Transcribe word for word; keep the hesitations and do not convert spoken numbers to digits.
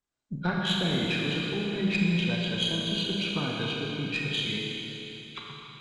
Backstage was a four-page newsletter sent to subscribers with each issue.